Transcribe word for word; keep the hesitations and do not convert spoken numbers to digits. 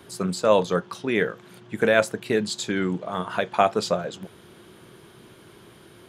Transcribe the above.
themselves are clear. You could ask the kids to uh, hypothesize.